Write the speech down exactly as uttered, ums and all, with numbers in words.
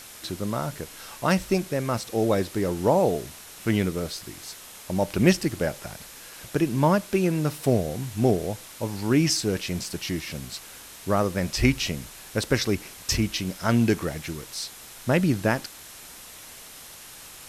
to the market. I think there must always be a role for universities. I'm optimistic about that. But it might be in the form more of research institutions rather than teaching, especially teaching undergraduates. Maybe that